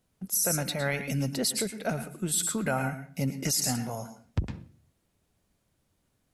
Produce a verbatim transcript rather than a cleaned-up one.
Cemetery in the district of Üsküdar in Istanbul.